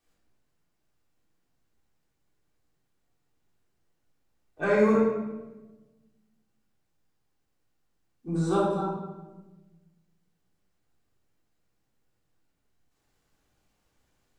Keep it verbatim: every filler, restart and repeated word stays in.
ايوه بالظبط صح.